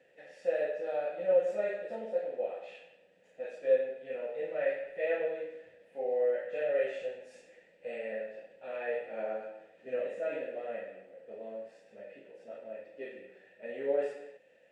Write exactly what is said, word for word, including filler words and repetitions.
said, uh, you know, it's like, it's almost like a watch that's been, you know, in my family for generations, and I, uh, you know, it's not even mine anymore. It belongs to my people. It's not mine to give you. And you always